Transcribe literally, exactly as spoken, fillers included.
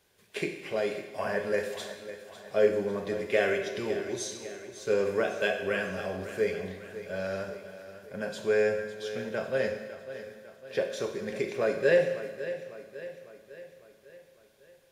kick plate I had left over when I did the garage doors, so I wrapped that around the whole thing, uh, and that's where I string it up there. Jack socket in the kick plate there.